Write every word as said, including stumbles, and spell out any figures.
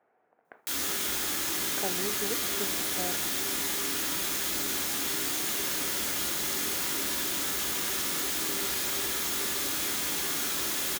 Комедии СССР.